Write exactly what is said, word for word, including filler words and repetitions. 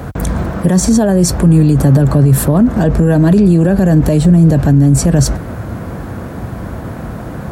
Gràcies a la disponibilitat del codi font, el programari lliure garanteix una independència respecte